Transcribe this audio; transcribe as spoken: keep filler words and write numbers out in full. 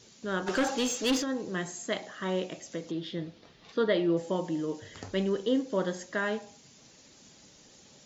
No, because this this one must set high expectation so that you will fall below. When you aim for the sky,